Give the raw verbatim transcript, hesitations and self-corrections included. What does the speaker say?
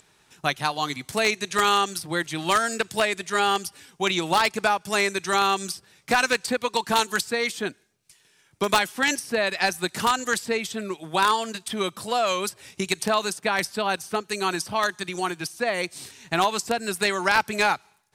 Like, how long have you played the drums? Where'd you learn to play the drums? What do you like about playing the drums? Kind of a typical conversation. But my friend said as the conversation wound to a close, he could tell this guy still had something on his heart that he wanted to say. And all of a sudden, as they were wrapping up,